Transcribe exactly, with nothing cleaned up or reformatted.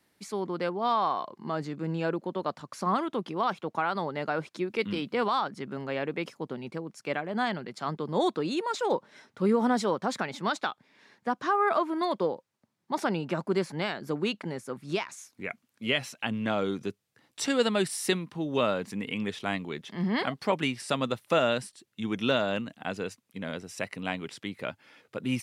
エピソードでは、まあ、自分にやることがたくさんあるときは人からのお願いを引き受けていては、うん、自分がやるべきことに手をつけられないのでちゃんとノーと言いましょうというお話を確かにしました。 The power of no とまさに逆ですね。 The weakness of yes. Yeah. Yes and no, the two are the most simple words in the English language, mm-hmm. and probably some of the first you would learn as a, you know, as a second language speaker. But these